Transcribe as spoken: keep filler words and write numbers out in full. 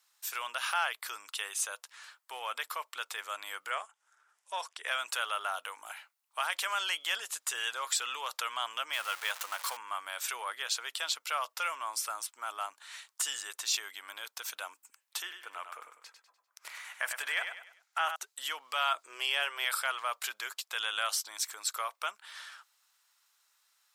från det här kundcaset, både kopplat till vad ni gör bra och eventuella lärdomar. Och här kan man ligga lite tid och också låta de andra medarbetarna komma med frågor. Så vi kanske pratar om någonstans mellan tio till tjugo minuter för den typen av punkt. Efter det, att jobba mer med själva produkt- eller lösningskunskapen.